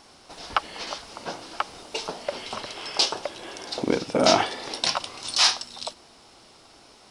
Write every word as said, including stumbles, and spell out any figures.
with uh,